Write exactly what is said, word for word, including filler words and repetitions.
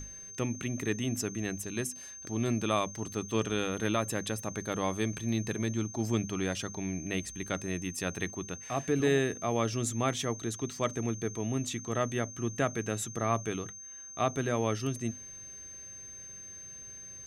Dăm prin credință, bineînțeles, punând la purtător relația aceasta pe care o avem prin intermediul cuvântului, așa cum ne-a explicat în ediția trecută. Apele au ajuns mari și au crescut foarte mult pe pământ și corabia plutea pe deasupra apelor. Apele au ajuns din